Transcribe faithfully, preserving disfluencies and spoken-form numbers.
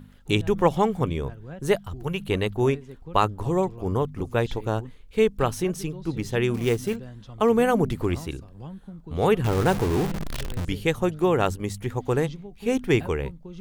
এইটো প্ৰশংসনীয় যে আপুনি কেনেকৈ পাকঘৰৰ কোণত লুকাই থকা সেই প্ৰাচীন ছিংকটো বিচাৰি উলিয়াইছিল আৰু মেৰামতি কৰিছিল। মই ধাৰণা কৰোঁ বিশেষজ্ঞ ৰাজমিস্ত্ৰীসকলে সেইটোৱেই কৰে।